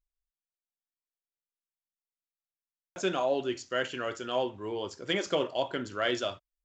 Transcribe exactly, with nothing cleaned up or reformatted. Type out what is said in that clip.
That's an old expression, or it's an old rule. It's, I think it's called Occam's razor.